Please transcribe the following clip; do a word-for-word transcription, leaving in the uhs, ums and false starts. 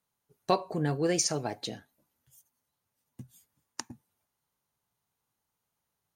Poc coneguda i salvatge.